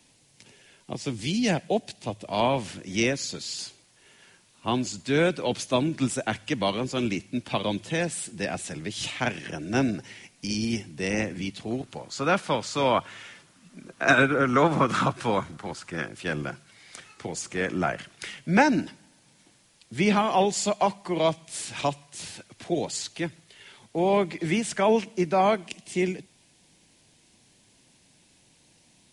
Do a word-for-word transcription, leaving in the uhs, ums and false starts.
Altså, vi er opptatt av Jesus. Hans død og oppstandelse er ikke bare en sånn liten parentes, det er selve kjernen i det vi tror på. Så derfor så er det lov å dra på påskefjellet, påskeleir. Men vi har altså akkurat hatt påske, og vi skal i dag til